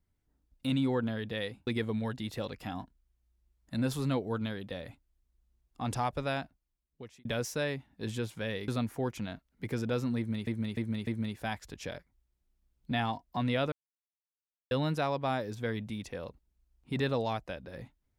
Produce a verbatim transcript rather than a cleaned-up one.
Any ordinary day will give a more detailed account. And this was no ordinary day. On top of that, what she does say is just vague. It is unfortunate because it doesn't leave many, leave many, leave many, leave many facts to check. Now, on the other, Dylan's alibi is very detailed. He did a lot that day.